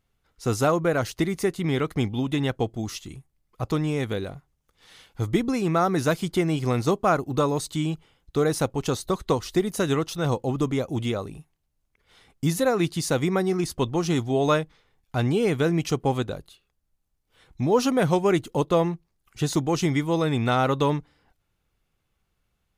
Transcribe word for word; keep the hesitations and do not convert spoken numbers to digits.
sa zaoberá štyridsiatimi rokmi blúdenia po púšti. A to nie je veľa. V Biblii máme zachytených len zo pár udalostí, ktoré sa počas tohto štyridsaťročného obdobia udiali. Izraeliti sa vymanili spod Božej vôle a nie je veľmi čo povedať. Môžeme hovoriť o tom, že sú Božím vyvoleným národom